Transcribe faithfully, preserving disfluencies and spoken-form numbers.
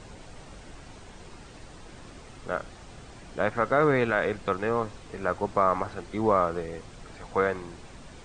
Nah, la F A Cup es la- el torneo, es la copa más antigua de, que se juega en,